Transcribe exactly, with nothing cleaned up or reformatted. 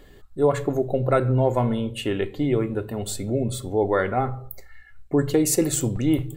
Eu acho que eu vou comprar novamente ele aqui, eu ainda tenho uns segundos, vou aguardar, porque aí se ele subir,